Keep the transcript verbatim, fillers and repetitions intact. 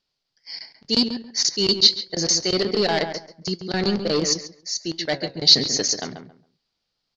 Deep Speech is a state-of-the-art, deep learning-based speech recognition system.